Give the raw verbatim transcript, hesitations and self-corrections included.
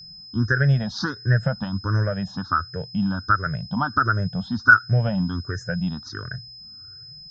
intervenire se nel frattempo non l'avesse fatto il Parlamento, ma il Parlamento si sta muovendo in questa direzione.